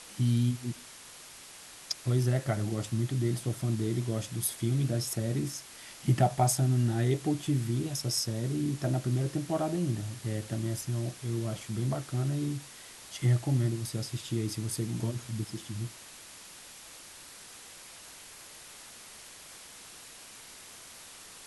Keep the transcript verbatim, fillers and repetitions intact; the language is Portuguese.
E, pois é, cara, eu gosto muito dele, sou fã dele, gosto dos filmes, das séries. E tá passando na Apple T V essa série e tá na primeira temporada ainda. É, também assim eu, eu acho bem bacana e te recomendo você assistir aí se você gosta de assistir.